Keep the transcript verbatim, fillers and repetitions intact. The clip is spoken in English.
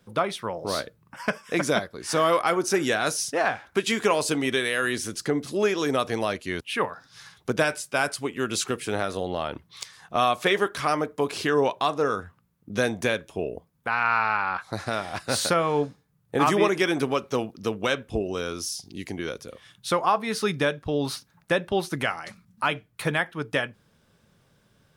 dice rolls. Right. Exactly. So I, I would say yes. Yeah. But you could also meet an Aries that's completely nothing like you. Sure. But that's that's what your description has online. Uh, favorite comic book hero other than Deadpool? Ah. So... And if Obvi- you want to get into what the the web pool is, you can do that too. So obviously Deadpool's Deadpool's the guy. I connect with Deadpool.